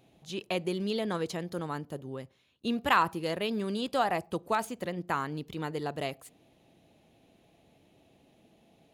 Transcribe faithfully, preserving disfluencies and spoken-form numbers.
è del millenovecentonovantadue. In pratica il Regno Unito ha retto quasi trenta anni prima della Brexit.